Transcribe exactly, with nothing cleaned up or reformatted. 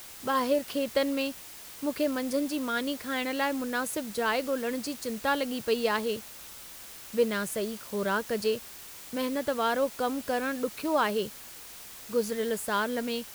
ॿाहिरि खेतनि में मूंखे मंझंदि जी मानी खाइण लाइ मुनासिब जाइ ॻोल्हण जी चिंता लॻी पेई आहे। बिना सही ख़ोराक जे महिनत वारो कमु करणु ॾुखियो आहे। गुज़िरियल साल में